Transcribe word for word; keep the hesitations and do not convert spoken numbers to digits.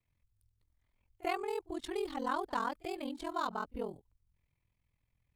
તેમણે પૂંછડી હલાવતાં તેને જવાબ આપ્યો.